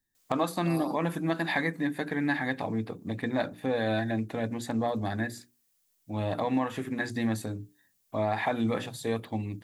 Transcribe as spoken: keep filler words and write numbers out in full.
انا اصلا اه. وانا في دماغي الحاجات دي فاكر انها حاجات عبيطه، لكن لا، فعلا طلعت مثلا بقعد مع ناس واول مره اشوف الناس دي مثلا، واحلل بقى شخصياتهم،